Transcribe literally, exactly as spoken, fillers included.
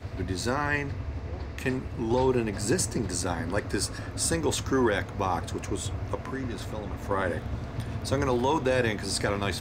The design can load an existing design, like this single screw rack box, which was a previous filament Friday. So I'm going to load that in because it's got a nice